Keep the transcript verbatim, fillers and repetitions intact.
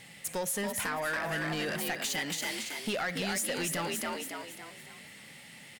explosive power of a new affection. He argues that we don't